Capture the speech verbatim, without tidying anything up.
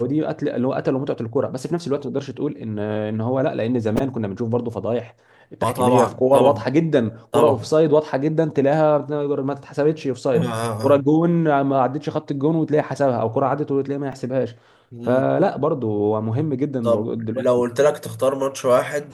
ودي قتل اللي هو قتل متعه الكوره. بس في نفس الوقت ما تقدرش تقول ان ان هو لا، لان زمان كنا بنشوف برضه فضايح اه تحكيميه في طبعا كور واضحه طبعا جدا، كره اوف طبعا. سايد واضحه جدا تلاقيها ما اتحسبتش اوف آه سايد، آه كره آه. جون ما عدتش خط الجون وتلاقي حسبها، او كره عدت وتلاقي ما يحسبهاش. مم. فلا برضه هو مهم جدا طب الموضوع دلوقتي. لو قلت لك تختار ماتش واحد